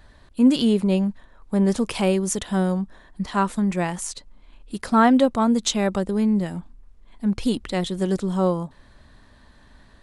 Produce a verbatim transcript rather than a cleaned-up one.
In the evening, when little Kay was at home and half undressed, he climbed up on the chair by the window and peeped out of the little hole.